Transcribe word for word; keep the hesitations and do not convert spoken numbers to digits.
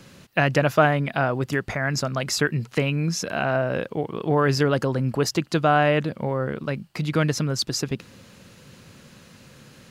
identifying uh, with your parents on like certain things, uh, or, or is there like a linguistic divide, or like could you go into some of the specific?